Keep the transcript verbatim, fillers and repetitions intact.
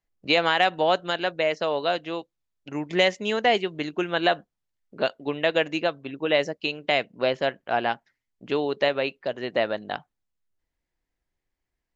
ये हमारा बहुत मतलब ऐसा होगा जो रूटलेस नहीं होता है, जो बिल्कुल मतलब ग- गुंडागर्दी का बिल्कुल ऐसा किंग टाइप वैसा वाला जो होता है भाई, कर देता है बंदा।